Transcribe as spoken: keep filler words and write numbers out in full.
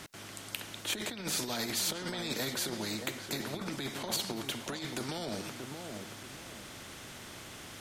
Chickens lay so many eggs a week, it wouldn't be possible to breed them all.